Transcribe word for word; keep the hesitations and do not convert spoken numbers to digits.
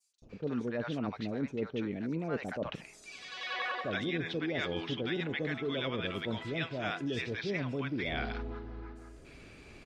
Hotel Embriagación a máxima veintiocho y una mínima de catorce. Talleres Feriados, su taller mecánico y lavadero de confianza les desea un buen día.